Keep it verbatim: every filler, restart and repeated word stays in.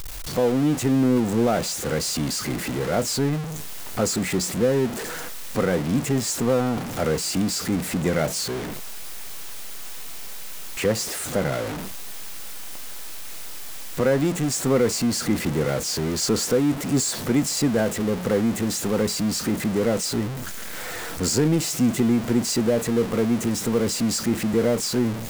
Исполнительную власть Российской Федерации осуществляет правительство Российской Федерации. Часть вторая. Правительство Российской Федерации состоит из председателя правительства Российской Федерации, заместителей председателя правительства Российской Федерации,